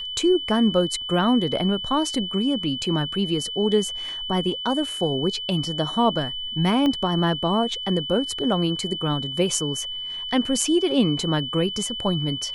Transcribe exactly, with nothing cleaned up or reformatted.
two gunboats grounded and were passed agreeably to my previous orders by the other four which entered the harbour, manned by my barge and the boats belonging to the grounded vessels, and proceeded in to my great disappointment.